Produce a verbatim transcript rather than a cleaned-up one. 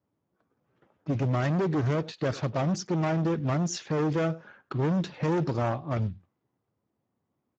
Die Gemeinde gehört der Verbandsgemeinde Mansfelder Grundhellbra an.